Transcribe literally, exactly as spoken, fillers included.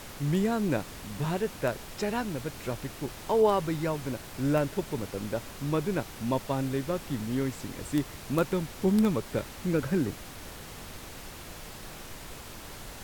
ꯃꯤꯌꯥꯝꯅ ꯚꯥꯔꯠꯇ ꯆꯔꯥꯡꯅꯕ ꯇ꯭ꯔꯥꯐꯤꯛꯄꯨ ꯑꯋꯥꯕ ꯌꯥꯎꯗꯅ ꯂꯥꯟꯊꯣꯛꯄ ꯃꯇꯝꯗ ꯃꯗꯨꯅ ꯃꯄꯥꯟ ꯂꯩꯕꯥꯛꯀꯤ ꯃꯤꯑꯣꯏꯁꯤꯡ ꯑꯁꯤ ꯃꯇꯝ ꯄꯨꯝꯅꯃꯛꯇ ꯉꯛꯍꯜꯂꯤ꯫